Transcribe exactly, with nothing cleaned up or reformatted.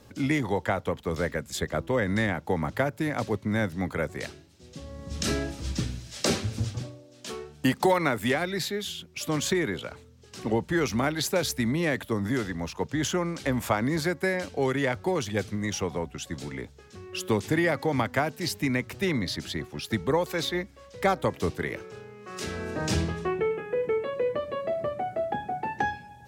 λίγο κάτω από το δέκα τοις εκατό, εννέα κόμμα κάτι από τη Νέα Δημοκρατία. Εικόνα διάλυσης στον ΣΥΡΙΖΑ, ο οποίος μάλιστα στη μία εκ των δύο δημοσκοπήσεων εμφανίζεται οριακός για την είσοδό του στη Βουλή. Στο τρία κόμμα κάτι στην εκτίμηση ψήφου, στην πρόθεση κάτω από το τρία.